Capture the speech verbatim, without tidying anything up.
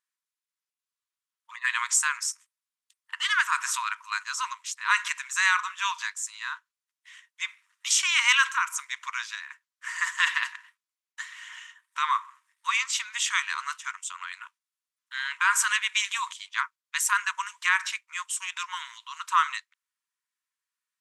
Oyun oynamak ister misin? Ya deneme tahtası olarak kullanacağız oğlum işte. Anketimize yardımcı olacaksın ya. Bir, bir şeye el atarsın bir projeye. Tamam. Oyun şimdi şöyle, anlatıyorum son oyunu. Hmm, ben sana bir bilgi okuyacağım. Ve sen de bunun gerçek mi yoksa uydurma mı olduğunu tahmin et.